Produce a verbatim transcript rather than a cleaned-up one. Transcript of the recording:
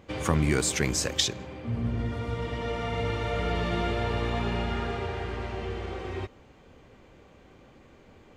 from your string section.